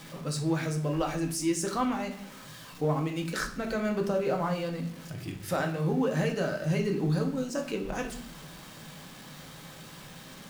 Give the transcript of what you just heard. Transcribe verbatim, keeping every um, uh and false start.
بس هو حزب الله حزب سياسي قمعي، هو عم ينيك اختنا كمان بطريقه معينه اكيد. فانه هو هيدا هيدا وهو ذكي عرف